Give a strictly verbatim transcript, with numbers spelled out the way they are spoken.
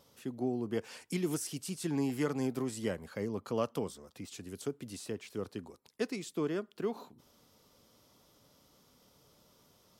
голуби, или «Восхитительные верные друзья» Михаила Колотозова, тысяча девятьсот пятьдесят четвёртый год. Это история трех